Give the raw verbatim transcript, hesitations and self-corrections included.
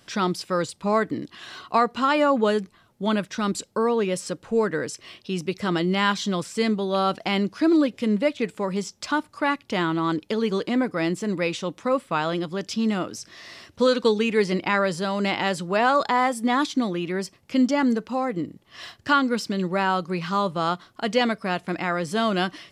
Trump's first pardon. Arpaio was one of Trump's earliest supporters. He's become a national symbol of and criminally convicted for his tough crackdown on illegal immigrants and racial profiling of Latinos. Political leaders in Arizona, as well as national leaders, condemned the pardon. Congressman Raul Grijalva, a Democrat from Arizona,